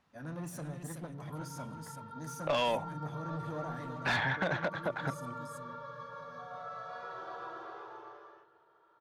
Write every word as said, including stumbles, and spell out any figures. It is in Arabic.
يعني انا لسه معترف لك بحوار السمك، لسه معترف اه. لك بحوار ان في ورق عنب. احكي لي انت القصه دي.